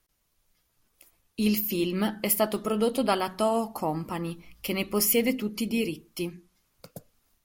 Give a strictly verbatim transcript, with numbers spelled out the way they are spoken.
Il film è stato prodotto dalla Toho Company, che ne possiede tutti i diritti.